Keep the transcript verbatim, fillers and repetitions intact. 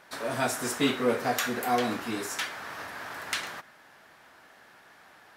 Has the speaker attached with Allen keys.